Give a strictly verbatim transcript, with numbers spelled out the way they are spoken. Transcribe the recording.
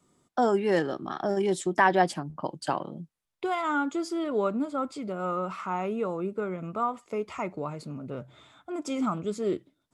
二月了嘛，二月初大家就在抢口罩了。对啊，就是我那时候记得还有一个人不知道飞泰国还是什么的，那机场就是